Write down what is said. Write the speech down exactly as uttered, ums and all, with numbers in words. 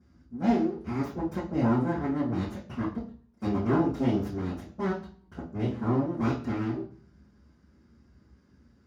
Then Aspen took me over on her magic carpet, and the Gnome King's magic belt took me home that time.